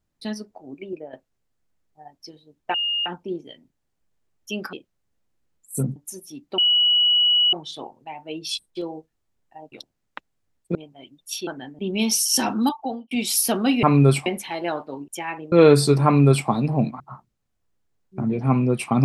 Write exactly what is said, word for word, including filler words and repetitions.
算是鼓励了，呃，就是当当地人尽可能自己动动手来维修，呃，有里面的一切可能，里面什么工具、什么原他们的原材料都家里面，这是他们的传统啊，感觉他们的传统。